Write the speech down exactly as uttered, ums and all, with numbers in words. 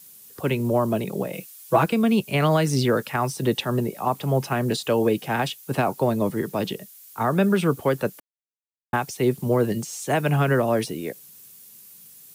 putting more money away. Rocket Money analyzes your accounts to determine the optimal time to stow away cash without going over your budget. Our members report that the app saved more than seven hundred dollars a year.